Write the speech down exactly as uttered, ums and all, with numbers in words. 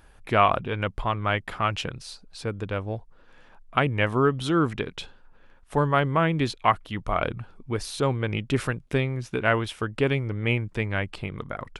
God, and upon my conscience, said the devil, I never observed it, for my mind is occupied with so many different things that I was forgetting the main thing I came about.